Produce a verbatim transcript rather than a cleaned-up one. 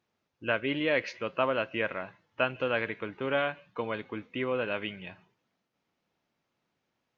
La vilia explotaba la tierra, tanto la agricultura como el cultivo de la viña.